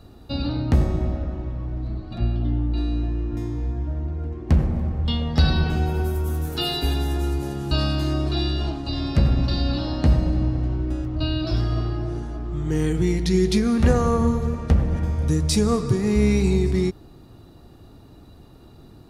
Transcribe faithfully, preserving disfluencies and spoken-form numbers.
Mary, did you know that your baby